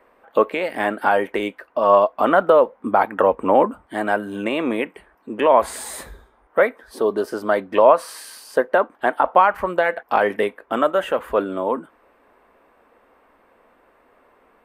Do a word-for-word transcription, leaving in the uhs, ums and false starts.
Okay, and I'll take uh, another backdrop node and I'll name it gloss, right? So this is my gloss setup, and apart from that I'll take another shuffle node